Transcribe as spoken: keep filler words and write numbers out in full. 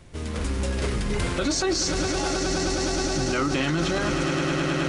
Did it say no damage?